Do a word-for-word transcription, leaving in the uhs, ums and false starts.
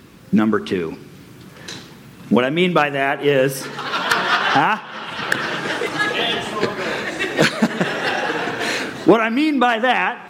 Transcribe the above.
number two. What I mean by that is, huh? What I mean by that